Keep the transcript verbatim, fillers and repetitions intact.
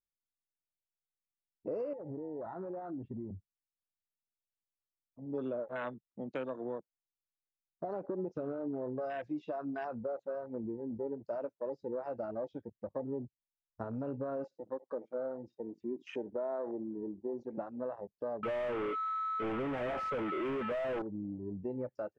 ايه يا برو، عامل ايه يا عم شيرين؟ الحمد لله يا عم، وانت ايه الاخبار؟ انا كله تمام والله. مفيش يا عم، قاعد بقى فاهم اليومين دول، انت عارف خلاص الواحد على وشك التخرج. عمال بقى لسه افكر فاهم في الفيوتشر بقى وال- والجولز اللي عمال احطها بقى و- ومين هيحصل ايه بقى وال- والدنيا بتاعت